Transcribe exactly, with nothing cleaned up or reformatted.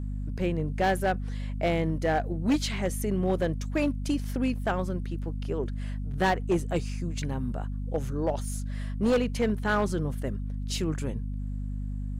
campaign in Gaza, and uh, which has seen more than twenty-three thousand people killed. That is a huge number of loss. Nearly ten thousand of them children.